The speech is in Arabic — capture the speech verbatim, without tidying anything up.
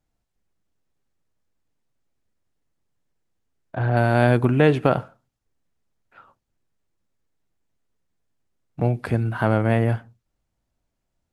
آه جلاش بقى. ممكن حمامية.